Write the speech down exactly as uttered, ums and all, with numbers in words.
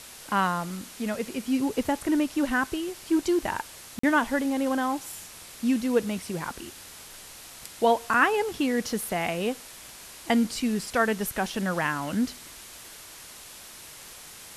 Um, you know, if, if you, if that's going to make you happy, you do that. You're not hurting anyone else. You do what makes you happy. Well, I am here to say, and to start a discussion around,